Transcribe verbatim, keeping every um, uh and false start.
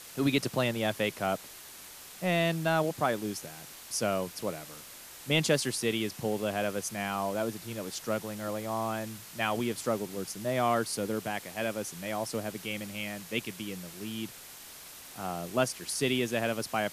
who we get to play in the F A Cup. And uh, we'll probably lose that. So it's whatever. Manchester City is pulled ahead of us now. That was a team that was struggling early on. Now we have struggled worse than they are, so they're back ahead of us, and they also have a game in hand. They could be in the lead. Uh, Leicester City is ahead of us by a